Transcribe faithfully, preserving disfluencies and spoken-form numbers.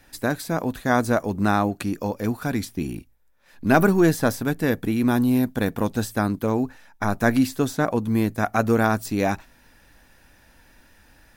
Tak sa odchádza od náuky o Eucharistii. Navrhuje sa sväté prijímanie pre protestantov a takisto sa odmieta adorácia.